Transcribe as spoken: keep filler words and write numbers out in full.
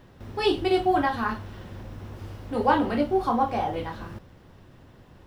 อุ้ยไม่ได้พูดนะคะหนูว่าหนูไม่ได้พูดคำว่าแก่เลยนะคะ